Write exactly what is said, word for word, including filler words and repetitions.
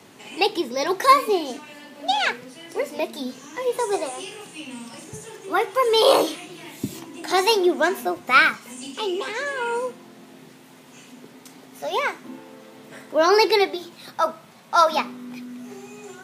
Mickey's little cousin. Yeah. Where's Mickey? Oh, he's over there. Wait for me. Cousin, you run so fast. I know. So yeah. We're only gonna be... Oh, oh yeah.